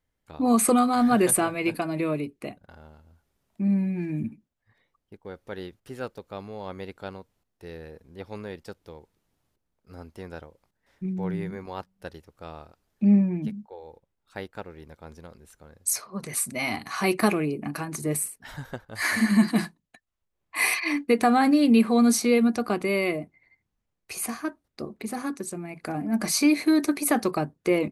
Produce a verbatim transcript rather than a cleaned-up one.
か。もうそのまんまです、アメリカの料理って。あー、うん。結構やっぱりピザとかもアメリカのって日本のよりちょっと、なんて言うんだろう、うボリュームん。もあったりとか、うん。結構ハイカロリーな感じなんですかね。そうですね。ハイカロリーな感じです。で、たまに日本の シーエム とかで、ピザハットピザハットじゃないか。なんかシーフードピザとかって